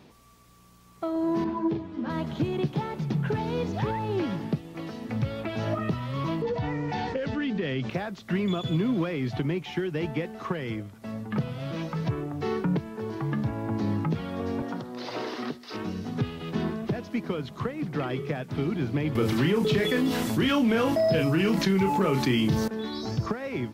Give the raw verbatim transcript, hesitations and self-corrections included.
Oh, my kitty cat craves dream. Every day, cats dream up new ways to make sure they get Crave. That's because Crave dry cat food is made with real chicken, real milk, and real tuna proteins. Crave.